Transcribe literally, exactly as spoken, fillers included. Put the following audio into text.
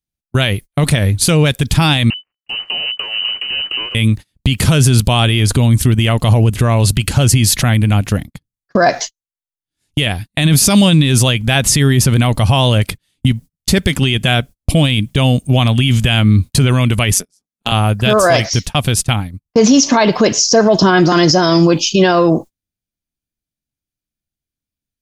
Right. Okay. So at the time, because his body is going through the alcohol withdrawals because he's trying to not drink. Correct. Yeah. And if someone is like that serious of an alcoholic, you typically at that point don't want to leave them to their own devices. Uh, that's Correct. Like the toughest time. Because he's tried to quit several times on his own, which, you know,